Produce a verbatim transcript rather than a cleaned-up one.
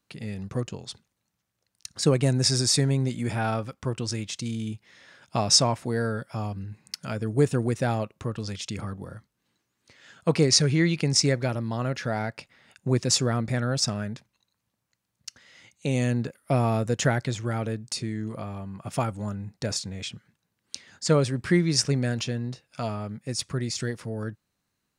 in Pro Tools. So again, this is assuming that you have Pro Tools H D uh, software, um, either with or without Pro Tools H D hardware. Okay, so here you can see I've got a mono track with a surround panner assigned, and uh, the track is routed to um, a five one destination. So as we previously mentioned, um, it's pretty straightforward.